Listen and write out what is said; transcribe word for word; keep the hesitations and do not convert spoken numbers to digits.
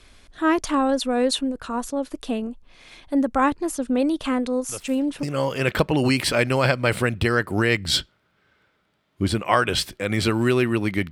High towers rose from the castle of the king, and the brightness of many candles streamed from... You know, in a couple of weeks, I know I have my friend Derek Riggs, who's an artist, and he's a really, really good